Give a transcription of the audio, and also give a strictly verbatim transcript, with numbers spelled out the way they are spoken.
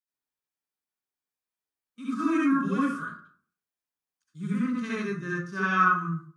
including your boyfriend. You've indicated that um,